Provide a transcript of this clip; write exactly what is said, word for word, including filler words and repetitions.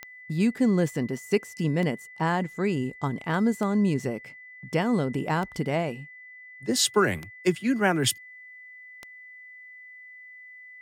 You can listen to sixty minutes ad-free on Amazon Music. Download the app today. This spring, if you'd rather...